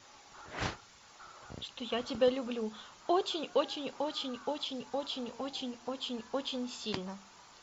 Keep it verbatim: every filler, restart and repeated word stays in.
что я тебя люблю очень очень очень очень очень очень очень очень сильно